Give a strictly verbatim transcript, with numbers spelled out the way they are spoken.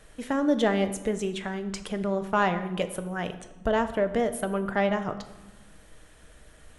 He found the giants busy trying to kindle a fire and get some light, but after a bit someone cried out,